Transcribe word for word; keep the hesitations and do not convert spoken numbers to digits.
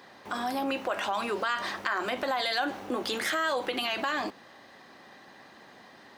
อ๋อยังมีปวดท้องอยู่บ้างอ่าไม่เป็นไรเลยแล้วหนูกินข้าวเป็นยังไงบ้าง